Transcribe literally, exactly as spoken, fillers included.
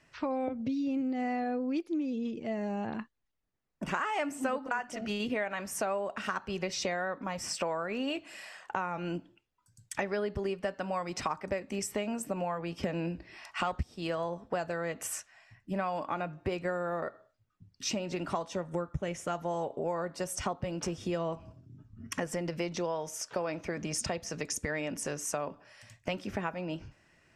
for being uh, with me. Uh, Hi, I'm so glad to be here, and I'm so happy to share my story. Um, I really believe that the more we talk about these things, the more we can help heal, whether it's, you know, on a bigger changing culture of workplace level, or just helping to heal as individuals going through these types of experiences. So thank you for having me.